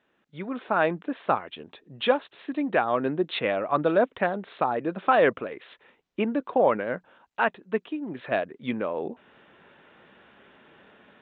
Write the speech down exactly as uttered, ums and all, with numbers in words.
you will find the sergeant just sitting down in the chair on the left-hand side of the fireplace, in the corner, at the King's Head, you know."